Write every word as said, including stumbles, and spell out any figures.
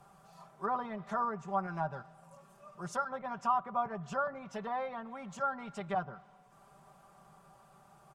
really encourage one another. We're certainly going to talk about a journey today, and we journey together.